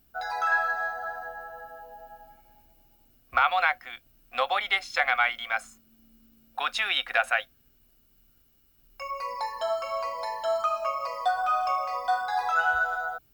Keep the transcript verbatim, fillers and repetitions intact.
まもなく上り列車が参ります。ご注意ください。